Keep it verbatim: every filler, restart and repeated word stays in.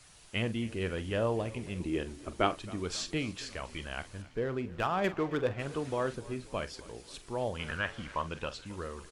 Andy gave a yell like an Indian about to do a stage scalping act and barely dived over the handlebars of his bicycle, sprawling in a heap on the dusty road.